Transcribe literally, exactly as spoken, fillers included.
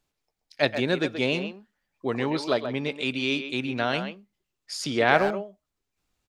At the end of the game, when it was like minute eighty-eight, eighty-nine, Seattle